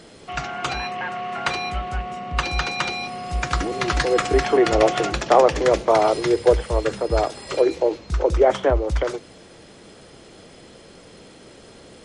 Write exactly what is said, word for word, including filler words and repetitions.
Mi smo već pričali na vašim talasima, pa nije potrebno da sada objašnjamo o čemu